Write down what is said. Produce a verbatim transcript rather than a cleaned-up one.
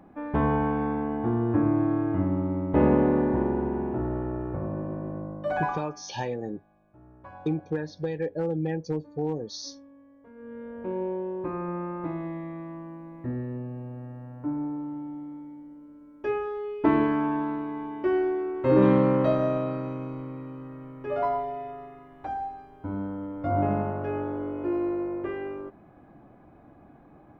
He felt silent, impressed by their elemental force.